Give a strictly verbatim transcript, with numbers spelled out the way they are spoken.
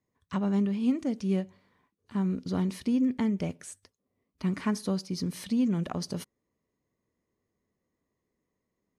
Aber wenn du hinter dir ähm, so einen Frieden entdeckst, dann kannst du aus diesem Frieden und aus der